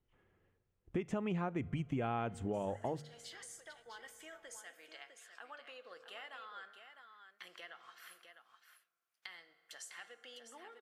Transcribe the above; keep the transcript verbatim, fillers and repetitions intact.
They tell me how they beat the odds while also... I just don't want to feel this every day. I want to be able to get on and get off and get off and just have it be normal.